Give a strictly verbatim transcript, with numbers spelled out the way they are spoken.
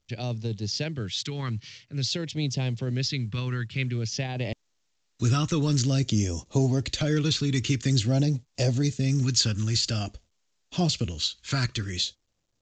of the December storm, and the search meantime for a missing boater came to a sad end. Without the ones like you, who work tirelessly to keep things running, everything would suddenly stop. Hospitals, factories,